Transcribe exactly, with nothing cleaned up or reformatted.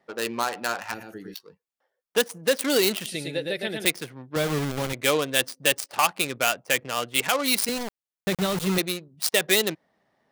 but they might not have previously. That's that's really interesting. That, that, that kind of takes us right where we want to go, and that's that's talking about technology. How are you seeing technology maybe step in and